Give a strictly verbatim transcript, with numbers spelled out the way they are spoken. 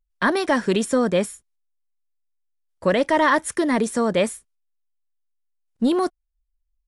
雨が降りそうです。これから暑くなりそうです。荷物